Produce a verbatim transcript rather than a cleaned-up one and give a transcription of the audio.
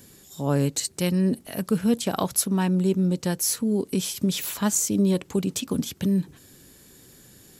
Denn er gehört ja auch zu meinem Leben mit dazu. Ich, mich fasziniert Politik und ich bin